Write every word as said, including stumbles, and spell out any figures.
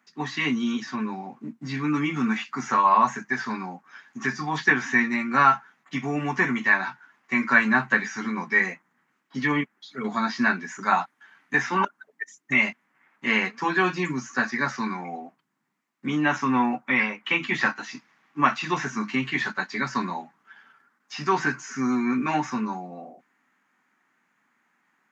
教えにその自分の身分の低さを合わせてその絶望している青年が希望を持てるみたいな展開になったりするので非常に面白いお話なんですが、でその中でですね、えー、登場人物たちがそのみんなその、えー、研究者たち、まあ、地動説の研究者たちがその地動説のその